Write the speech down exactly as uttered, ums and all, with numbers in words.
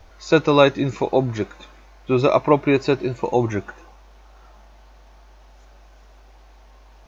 satellite info object to the appropriate set info object.